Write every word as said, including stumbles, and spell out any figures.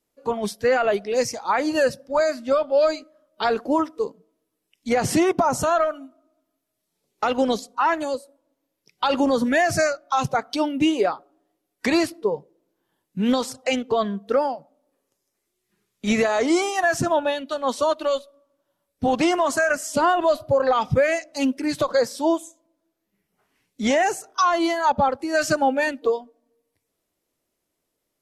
con usted a la iglesia. Ahí después yo voy al culto. Y así pasaron algunos años, algunos meses, hasta que un día Cristo nos encontró. Y de ahí en ese momento nosotros pudimos ser salvos por la fe en Cristo Jesús. Y es ahí, a partir de ese momento,